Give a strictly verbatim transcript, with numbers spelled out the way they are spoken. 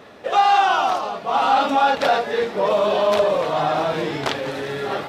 बाबा मदद को आई है।